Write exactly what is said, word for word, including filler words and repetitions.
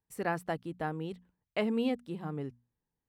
اس راستہ کی تعمیر اہمیت کی حامل